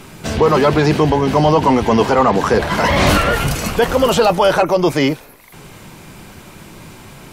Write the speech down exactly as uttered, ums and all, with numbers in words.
Bueno, yo al principio un poco incómodo con que condujera una mujer. ¿Ves cómo no se la puede dejar conducir?